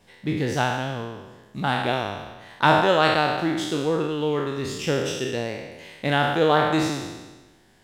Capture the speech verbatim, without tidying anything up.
because I know my God. I feel like I preached the word of the Lord to this church today. And I feel like this is